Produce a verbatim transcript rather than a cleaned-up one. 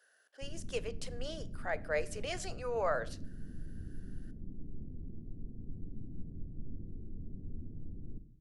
Please give it to me, cried Grace. It isn't yours.